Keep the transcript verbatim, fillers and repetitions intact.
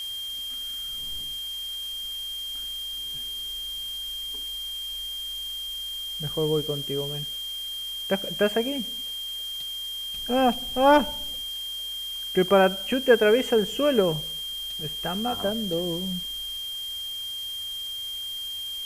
Mejor voy contigo, men. ¿Estás, ¿Estás aquí? ¡Ah! ¡Ah! Que el parachute atraviesa el suelo. Me están matando.